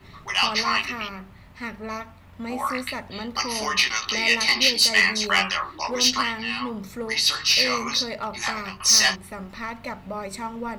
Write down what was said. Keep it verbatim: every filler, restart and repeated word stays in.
ขอลาค่ะหากรักไม่ซื่อสัตย์มั่นคงและรักเดียวใจเดียวรวมทั้งหนุ่มฟลุ๊กเองเคยออกปากผ่านสัมภาษณ์กับบอยช่องวัน